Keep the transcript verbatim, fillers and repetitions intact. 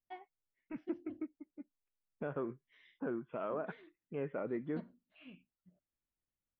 Ừ, ừ sợ quá, nghe sợ thiệt chứ.